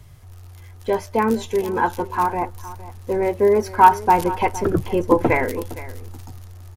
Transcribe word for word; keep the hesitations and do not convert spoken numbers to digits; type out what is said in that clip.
Just downstream of the Pareps, the river is crossed by the Ketzin Cable Ferry.